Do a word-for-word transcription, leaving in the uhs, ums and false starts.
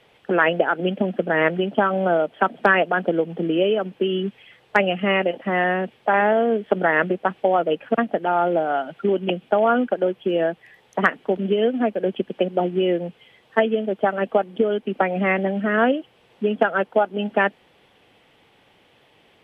lại để admin thông sập ràm riêng trong sắp sai ban từ lùm từ lý ông piបញ្ហាដែលថាតើសម្រាប់វាប៉ះពាល់អ្វីខ្លះទៅដល់ខ្លួនយើងផ្ទាល់ក៏ដូចជាសហគមន៍យើងហើយក៏ដូចជាប្រទេសរបស់យើងហើយយើងក៏ចង់ឲ្យគាត់យល់ពីបញ្ហាហ្នឹងហើយយើងចង់ឲ្យគាត់មានការ